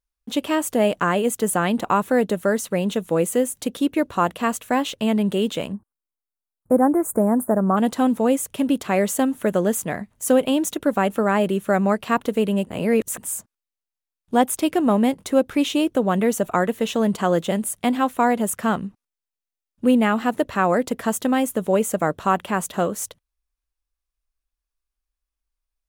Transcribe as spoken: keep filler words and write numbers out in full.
Logicast A I is designed to offer a diverse range of voices to keep your podcast fresh and engaging. It understands that a monotone voice can be tiresome for the listener, so it aims to provide variety for a more captivating experience. Let's take a moment to appreciate the wonders of artificial intelligence and how far it has come. We now have the power to customize the voice of our podcast host.